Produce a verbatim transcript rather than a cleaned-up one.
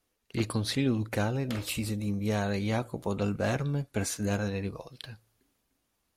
Il consiglio ducale decise di inviare Jacopo dal Verme per sedare le rivolte.